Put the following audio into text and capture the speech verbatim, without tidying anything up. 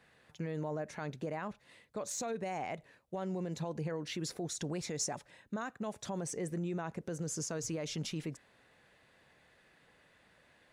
afternoon while they were trying to get out. Got so bad, one woman told the Herald she was forced to wet herself. Mark Knopf-Thomas is the Newmarket Business Association Chief Executive.